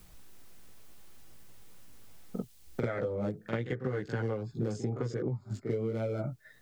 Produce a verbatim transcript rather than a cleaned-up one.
Claro, hay, hay que aprovechar los, los cinco segundos que dura la,